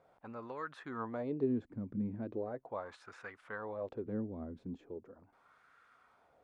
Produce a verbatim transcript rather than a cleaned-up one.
And the lords who remained in his company had likewise to say farewell to their wives and children.